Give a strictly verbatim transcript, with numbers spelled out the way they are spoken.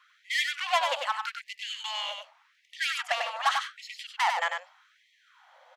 ถ้ายังเห็นทำตัวดีๆใครจะไปรู้ล่ะคิดแบบนั้น